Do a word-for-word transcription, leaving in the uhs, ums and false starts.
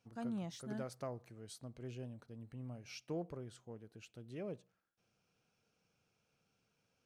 Конечно. Когда сталкиваешься с напряжением, когда не понимаешь, что происходит и что делать,